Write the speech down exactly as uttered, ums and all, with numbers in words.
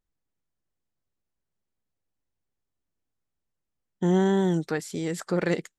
Mm, pues sí, es correcto.